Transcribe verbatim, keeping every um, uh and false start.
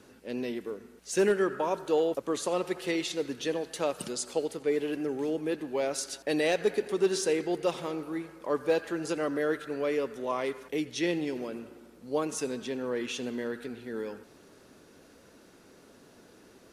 and neighbor. Senator Bob Dole, a personification of the gentle toughness cultivated in the rural Midwest, an advocate for the disabled, the hungry, our veterans, and our American way of life, a genuine, once-in-a-generation American hero.